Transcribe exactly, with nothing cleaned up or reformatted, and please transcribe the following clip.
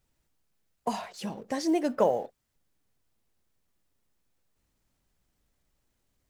哦，有，但是那个狗